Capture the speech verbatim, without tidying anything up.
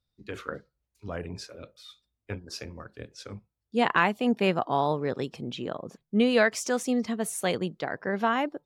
different lighting setups in the same market. So yeah, I think they've all really congealed. New York still seems to have a slightly darker vibe,